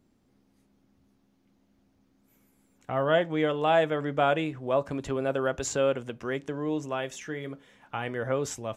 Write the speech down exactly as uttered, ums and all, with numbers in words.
All right, we are live, everybody. Welcome to another episode of the Break the Rules live stream. I'm your host, La